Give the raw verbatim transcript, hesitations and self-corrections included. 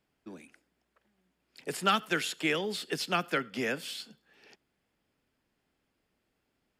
doing. It's not their skills. It's not their gifts.